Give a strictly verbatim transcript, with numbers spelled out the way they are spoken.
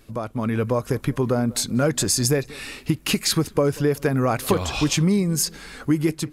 about Manie Libbok that people don't notice is that he kicks with both left and right foot, oh. which means we get to